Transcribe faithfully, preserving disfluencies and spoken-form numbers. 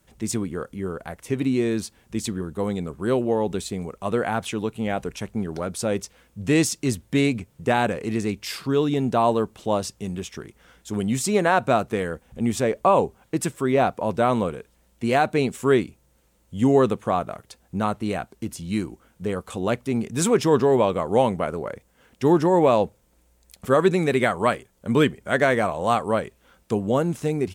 They see what your, your activity is. They see where you're going in the real world. They're seeing what other apps you're looking at. They're checking your websites. This is big data. It is a trillion dollar plus industry. So when you see an app out there and you say, oh, it's a free app, I'll download it. The app ain't free. You're the product, not the app. It's you. They are collecting. This is what George Orwell got wrong, by the way. George Orwell, for everything that he got right, and believe me, that guy got a lot right. The one thing that